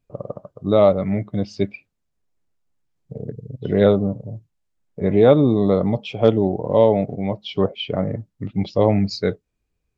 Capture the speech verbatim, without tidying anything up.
لا لا، ممكن السيتي. الريال. الريال ماتش حلو اه وماتش وحش يعني، في مستواهم مش ثابت.